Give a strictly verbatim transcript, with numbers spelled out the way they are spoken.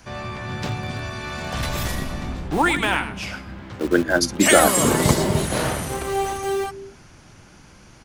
Rematch. The win has to be gotten.